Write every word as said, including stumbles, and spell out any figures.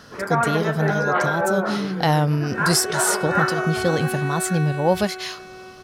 Het coderen van de resultaten. Um, dus er schoot natuurlijk niet veel informatie meer over.